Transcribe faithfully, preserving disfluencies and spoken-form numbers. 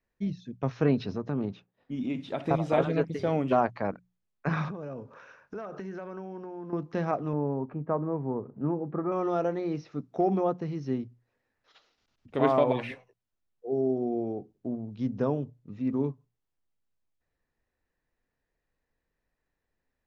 Isso, pra frente, exatamente. E, e a parada aterrissagem de aconteceu aonde? aterrissar, cara. Na moral. Não, aterrissava no, no, no, terra... no quintal do meu avô. Não, o problema não era nem esse, foi como eu aterrisei. De cabeça pra Ah, o, baixo. o, o guidão virou.